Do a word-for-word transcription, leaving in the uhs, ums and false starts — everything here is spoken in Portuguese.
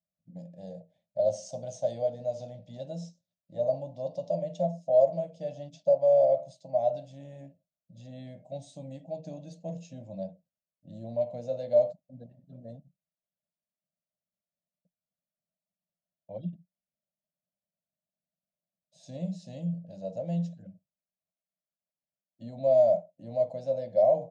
É, ela se sobressaiu ali nas Olimpíadas e ela mudou totalmente a forma que a gente estava acostumado de, de consumir conteúdo esportivo, né? E uma coisa legal que eu lembrei também. Oi? Sim, sim, exatamente, cara. E uma, e uma coisa legal